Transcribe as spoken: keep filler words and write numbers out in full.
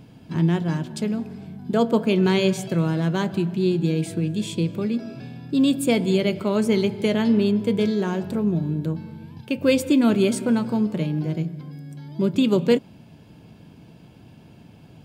A narrarcelo, dopo che il maestro ha lavato i piedi ai suoi discepoli, inizia a dire cose letteralmente dell'altro mondo, che questi non riescono a comprendere, motivo per